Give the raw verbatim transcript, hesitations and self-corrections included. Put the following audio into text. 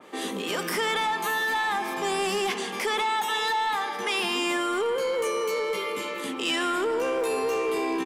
You could ever love me, could ever love me, you, you.